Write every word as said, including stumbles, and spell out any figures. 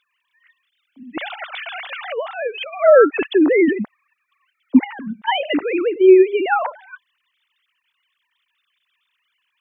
I agree with you, you know.